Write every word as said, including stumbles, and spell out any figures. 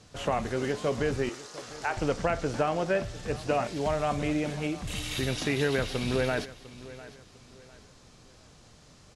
restaurant because we get so busy. After the prep is done with it, it's done. You want it on medium heat. You can see here we have some really nice